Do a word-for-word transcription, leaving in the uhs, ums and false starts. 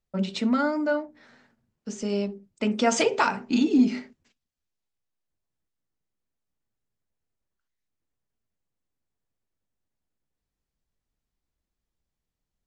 onde te mandam, você tem que aceitar e ir.